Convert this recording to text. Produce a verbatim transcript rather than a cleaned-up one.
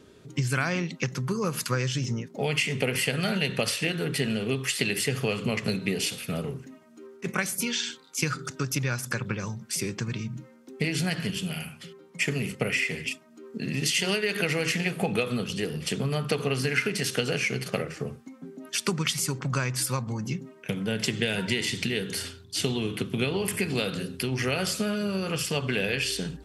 Израиль, это было в твоей жизни? Очень профессионально и последовательно выпустили всех возможных бесов наружу. Ты простишь тех, кто тебя оскорблял все это время? Я их знать не знаю. Чем мне их прощать? Из человека же очень легко говно сделать. Ему надо только разрешить и сказать, что это хорошо. Что больше всего пугает в свободе? Когда тебя десять лет целуют и по головке гладят, ты ужасно расслабляешься.